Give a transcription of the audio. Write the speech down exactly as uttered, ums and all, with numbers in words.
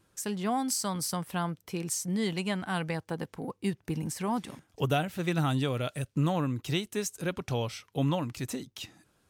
Axel Jansson som fram tills nyligen arbetade på Utbildningsradion. Och därför ville han göra ett normkritiskt reportage om normkritik.